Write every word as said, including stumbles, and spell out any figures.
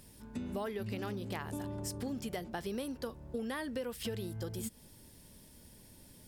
Voglio che in ogni casa spunti dal pavimento un albero fiorito di